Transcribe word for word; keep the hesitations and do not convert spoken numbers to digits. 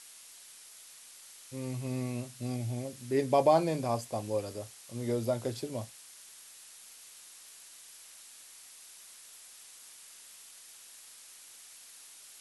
Hı hı, hı hı. Benim babaannen de hastam bu arada. Onu gözden kaçırma.